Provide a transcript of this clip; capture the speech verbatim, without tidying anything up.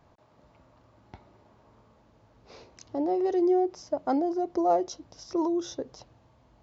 она вернется она заплачет слушать